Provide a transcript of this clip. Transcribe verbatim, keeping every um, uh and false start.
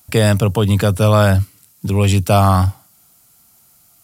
Je pro podnikatele důležitá